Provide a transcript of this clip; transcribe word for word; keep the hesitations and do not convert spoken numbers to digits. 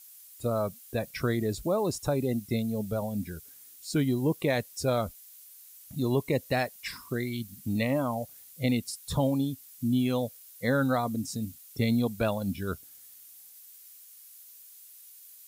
uh, that trade, as well as tight end Daniel Bellinger. So you look at uh, you look at that trade now, and it's Tony, Neal, Aaron Robinson, Daniel Bellinger.